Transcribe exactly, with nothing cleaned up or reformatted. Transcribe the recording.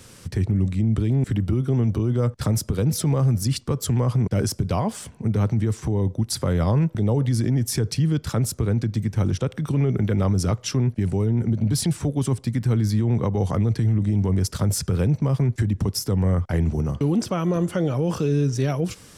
Technologien bringen, für die Bürgerinnen und Bürger transparent zu machen, sichtbar zu machen. Da ist Bedarf und da hatten wir vor gut zwei Jahren genau diese Initiative Transparente Digitale Stadt gegründet und der Name sagt schon, wir wollen mit ein bisschen Fokus auf Digitalisierung, aber auch anderen Technologien wollen wir es transparent machen für die Potsdamer Einwohner. Für uns war am Anfang auch äh, sehr aufschlussreich